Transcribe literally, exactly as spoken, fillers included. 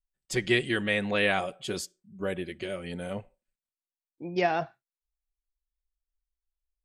to get your main layout just ready to go, you know? Yeah.